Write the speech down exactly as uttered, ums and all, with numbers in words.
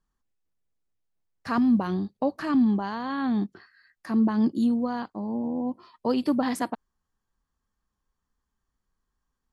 Kambang. Oh, kambang. Kambang Iwa. Oh, oh itu bahasa apa?